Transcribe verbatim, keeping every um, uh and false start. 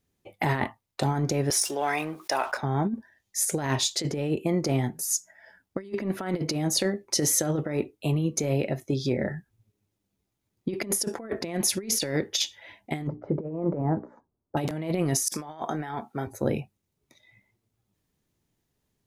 at dawndavisloring.com slash today in dance, where you can find a dancer to celebrate any day of the year. You can support dance research and Today in Dance by donating a small amount monthly.